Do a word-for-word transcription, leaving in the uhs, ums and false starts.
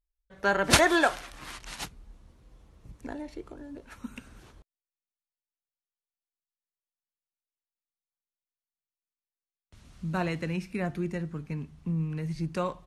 Para repetirlo. Dale así con el dedo. Vale, tenéis que ir a Twitter porque necesito